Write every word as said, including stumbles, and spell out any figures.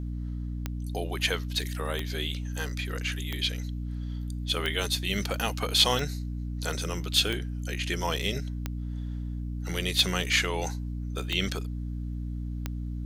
or whichever particular A V amp you're actually using. So we go into the input output assign, down to number two, H D M I in, and we need to make sure that the input